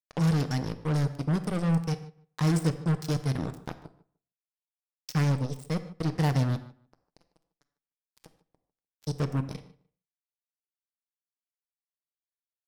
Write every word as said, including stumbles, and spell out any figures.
ohrievanie polievky v mikrovlnke a aj zapnutie termostatu. Čajový set pripravený. I to bude.